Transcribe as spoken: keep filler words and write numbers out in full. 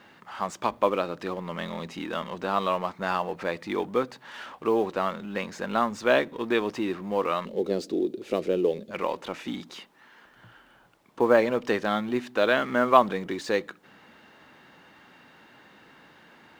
hans pappa berättade till honom en gång i tiden. Och det handlar om att när han var på väg till jobbet. Och då åkte han längs en landsväg. Och det var tidigt på morgonen. Och han stod framför en lång rad trafik. På vägen upptäckte han en liftare med en vandringsryggsäck.